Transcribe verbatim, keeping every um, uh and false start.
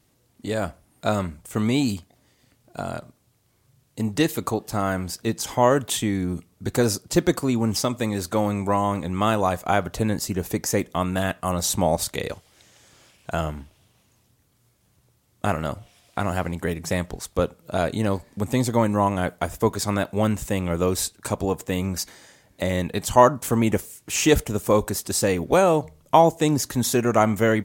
Yeah. Um, for me, uh, in difficult times, it's hard to, because typically when something is going wrong in my life, I have a tendency to fixate on that on a small scale. Um, I don't know. I don't have any great examples, but, uh, you know, when things are going wrong, I, I focus on that one thing or those couple of things, and it's hard for me to f- shift the focus to say, well, all things considered, I'm very